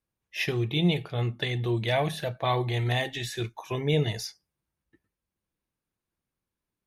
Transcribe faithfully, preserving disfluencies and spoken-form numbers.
Šiauriniai krantai daugiausia apaugę medžiais ir krūmynais.